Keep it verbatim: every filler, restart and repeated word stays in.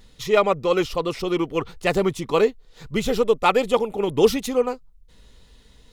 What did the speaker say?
সে আমার দলের সদস্যদের উপর চেঁচামেচি করে, বিশেষত তাদের যখন কোনো দোষই ছিল না।